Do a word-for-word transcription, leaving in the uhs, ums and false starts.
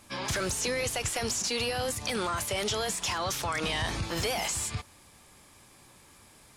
From SiriusXM Studios in Los Angeles, California, this